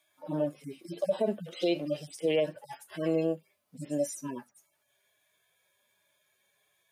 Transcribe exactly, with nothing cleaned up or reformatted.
commonplace. It is often portrayed by historians as cunning businessmen.